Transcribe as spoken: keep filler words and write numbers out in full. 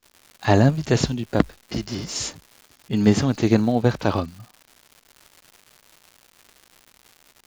À l'invitation du pape Pie dix, une maison est également ouverte à Rome.